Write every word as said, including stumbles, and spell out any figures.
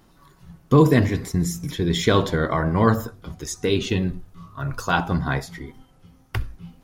Both entrances to the shelter are north of the station on Clapham High Street.